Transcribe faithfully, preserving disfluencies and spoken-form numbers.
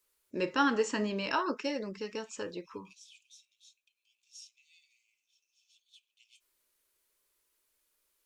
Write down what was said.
Mais pas un dessin animé. Ah, ok, donc il regarde ça du coup.